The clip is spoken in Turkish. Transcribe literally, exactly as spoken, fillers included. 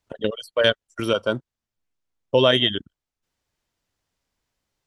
Hani orası bayağı meşhur zaten. Kolay gelir.